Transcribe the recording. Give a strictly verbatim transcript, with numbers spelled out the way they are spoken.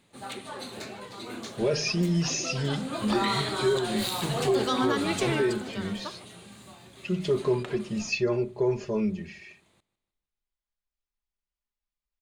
Voici ici l'éditeur du Super Juventus, toutes compétitions confondues.